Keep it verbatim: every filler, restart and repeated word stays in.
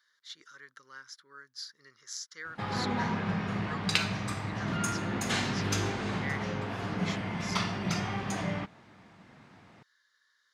She uttered the last words in an hysterical scream and broke down in her